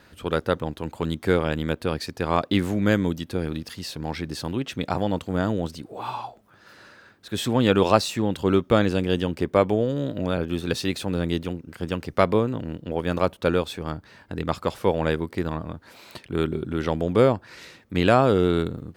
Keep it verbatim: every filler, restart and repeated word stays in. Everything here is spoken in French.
autour de la table en tant que chroniqueur et animateur, et cetera, et vous-même, auditeurs et auditrices, mangez des sandwichs, mais avant d'en trouver un où on se dit « waouh !» Parce que souvent, il y a le ratio entre le pain et les ingrédients qui n'est pas bon, on a la sélection des ingrédients, ingrédients qui n'est pas bonne. On, on reviendra tout à l'heure sur un, un des marqueurs forts, on l'a évoqué dans la, le, le, le jambon beurre. Mais là, euh,